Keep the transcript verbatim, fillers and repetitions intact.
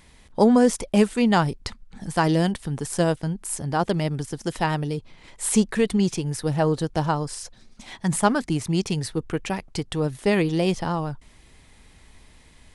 Almost every night, as I learned from the servants and other members of the family, secret meetings were held at the house, and some of these meetings were protracted to a very late hour.